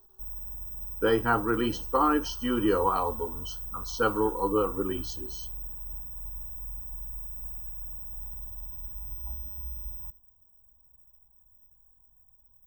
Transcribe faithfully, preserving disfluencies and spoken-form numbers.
They have released five studio albums and several other releases.